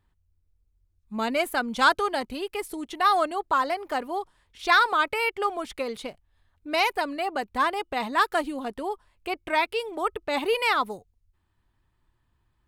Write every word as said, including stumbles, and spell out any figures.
મને સમજાતું નથી કે સૂચનાઓનું પાલન કરવું શા માટે એટલું મુશ્કેલ છે. મેં તમને બધાને પહેલાં કહ્યું હતું કે ટ્રેકિંગ બૂટ પહેરીને આવો.